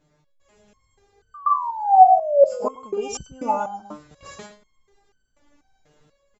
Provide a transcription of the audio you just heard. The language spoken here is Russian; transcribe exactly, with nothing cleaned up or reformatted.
сколько весит милана